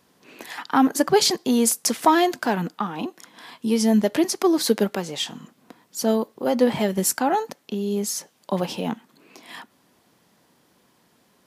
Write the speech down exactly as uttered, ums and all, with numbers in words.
Um, the question is to find current I using the principle of superposition. So where do we have this current is over here.